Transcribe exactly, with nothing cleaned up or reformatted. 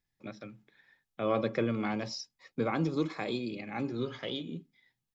مثلا، أو أقعد أتكلم مع ناس، بيبقى عندي فضول حقيقي، يعني عندي فضول حقيقي